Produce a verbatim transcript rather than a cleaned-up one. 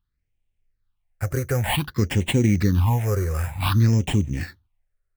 A pritom všetko, čo celý deň hovorila, znelo čudne.